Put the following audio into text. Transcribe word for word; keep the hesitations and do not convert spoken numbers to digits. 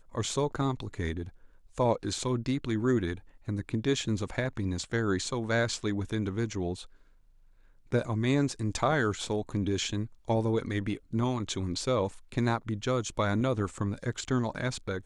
are so complicated, thought is so deeply rooted, and the conditions of happiness vary so vastly with individuals, that a man's entire soul condition, although it may be known to himself, cannot be judged by another from the external aspect